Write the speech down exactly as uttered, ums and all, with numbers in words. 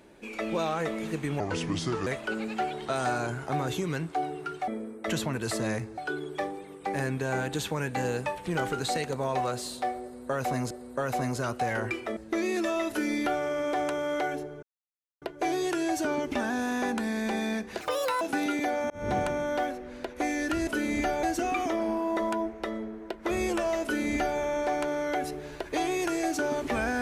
Well, I could be more specific. Uh, I'm a human. Just wanted to say. And uh, just wanted to, you know, for the sake of all of us Earthlings, Earthlings out there. We love the Earth. It is our planet. We love the Earth. It is the Earth is our home. We love the Earth. It is our planet.